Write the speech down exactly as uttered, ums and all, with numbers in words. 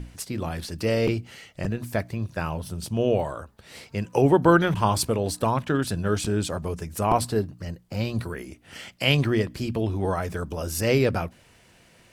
sixty lives a day and infecting thousands more. In overburdened hospitals, doctors and nurses are both exhausted and angry. Angry at people who are either blasé about